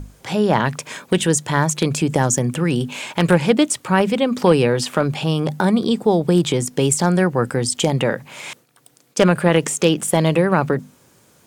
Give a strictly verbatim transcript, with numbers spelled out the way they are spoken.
Pay Act, which was passed in two thousand three and prohibits private employers from paying unequal wages based on their workers' gender. Democratic State Senator Robert